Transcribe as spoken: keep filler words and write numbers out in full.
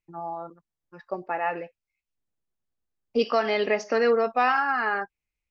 no, no es comparable. Y con el resto de Europa,